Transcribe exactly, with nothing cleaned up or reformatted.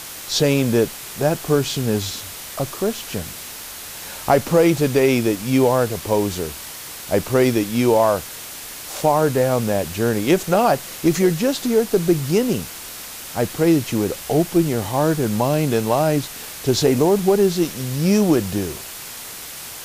saying that that person is a Christian. I pray today that you aren't a poser. I pray that you are far down that journey. If not, if you're just here at the beginning, I pray that you would open your heart and mind and lives to say, Lord, what is it you would do?